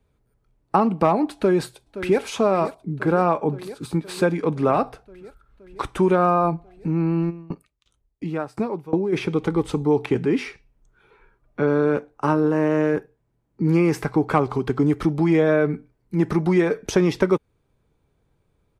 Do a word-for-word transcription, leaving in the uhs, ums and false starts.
Unbound to jest pierwsza gra od, w serii od lat, która mm, jasne, odwołuje się do tego, co było kiedyś, yy, ale nie jest taką kalką, tego nie próbuje, nie próbuje przenieść tego,